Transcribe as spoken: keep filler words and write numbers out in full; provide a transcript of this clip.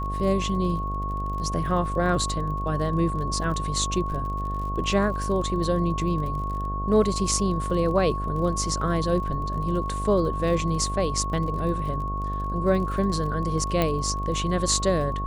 Virginie, as they half-roused him by their movements out of his stupor, but Jacques thought he was only dreaming, nor did he seem fully awake when once his eyes opened and he looked full at Virginie's face bending over him, and growing crimson under his gaze, though she never stirred,